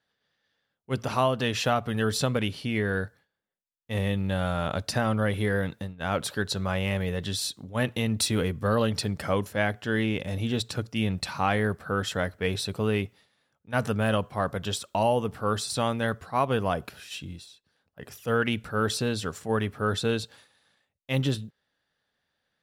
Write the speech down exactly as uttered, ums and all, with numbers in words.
with the holiday shopping, there was somebody here in uh, a town right here in, in the outskirts of Miami that just went into a Burlington coat factory, and he just took the entire purse rack, basically, not the metal part, but just all the purses on there, probably like, sheesh, like thirty purses or forty purses, and just